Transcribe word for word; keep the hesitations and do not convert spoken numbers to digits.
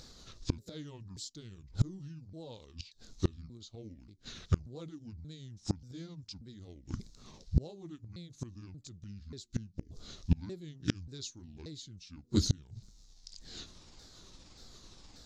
that they understand who he was, that he was holy, and what it would mean for them to be holy. What would it mean for them to be his people, living in this relationship with him?